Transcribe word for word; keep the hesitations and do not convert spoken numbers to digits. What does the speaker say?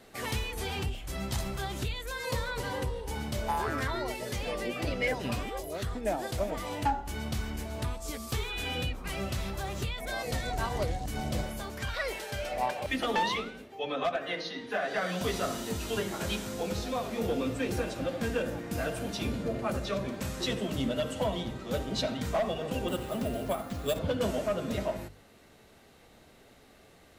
拿我的手，你自己没有吗？我要听两份。拿我的。非常荣幸，我们老板电器在亚运会上也出了雅力。我们希望用我们最擅长的烹饪来促进文化的交流，借助你们的创意和影响力，把我们中国的传统文化和烹饪文化的美好。